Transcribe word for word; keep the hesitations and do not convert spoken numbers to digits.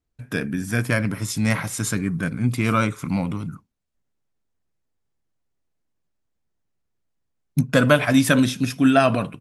بالذات يعني بحس ان هي حساسة جدا. انت ايه رأيك في الموضوع ده؟ التربية الحديثة مش مش كلها برضو.